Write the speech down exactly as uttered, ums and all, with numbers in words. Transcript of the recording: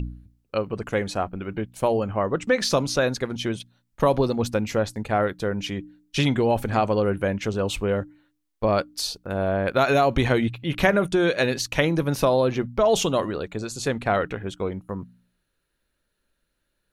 uh, where the crimes happened. It would be following her, which makes some sense given she was probably the most interesting character, and she, she can go off and have other adventures elsewhere. But uh, that that'll be how you you kind of do it, and it's kind of anthology, but also not really, because it's the same character who's going from